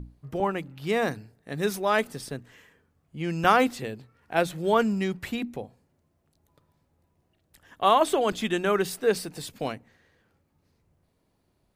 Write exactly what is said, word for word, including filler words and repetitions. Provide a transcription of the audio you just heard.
born again in His likeness and united as one new people. I also want you to notice this at this point.